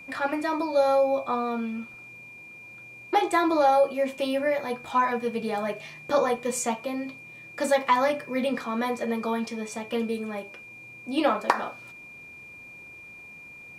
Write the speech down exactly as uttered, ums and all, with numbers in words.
Comment down below, um, comment down below your favorite like part of the video, like put like the second, cause like I like reading comments and then going to the second being like, you know what I'm talking about.